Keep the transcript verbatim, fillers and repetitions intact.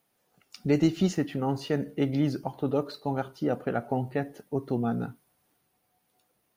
L'édifice est une ancienne église orthodoxe convertie après la conquête ottomane.